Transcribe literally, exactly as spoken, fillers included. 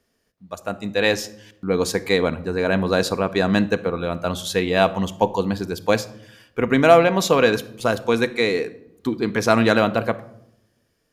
bastante interés. Luego sé que, bueno, ya llegaremos a eso rápidamente, pero levantaron su serie A unos pocos meses después. Pero primero hablemos sobre, o sea, después de que tú empezaron ya a levantar capital,